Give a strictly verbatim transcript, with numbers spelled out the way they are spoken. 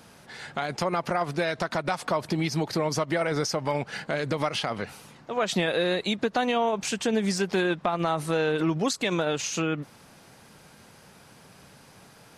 To naprawdę taka dawka optymizmu, którą zabiorę ze sobą do Warszawy. No właśnie. I pytanie o przyczyny wizyty pana w Lubuskiem.